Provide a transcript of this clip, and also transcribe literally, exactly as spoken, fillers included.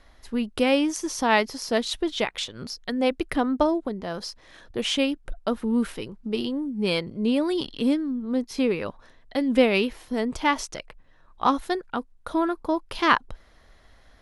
We gaze aside to such projections, and they become bow windows, the shape of roofing being then nearly immaterial and very fantastic, often a conical cap.